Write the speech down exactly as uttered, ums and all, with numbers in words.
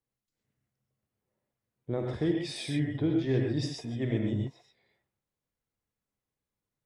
L'intrigue suit deux djihadistes yéménites.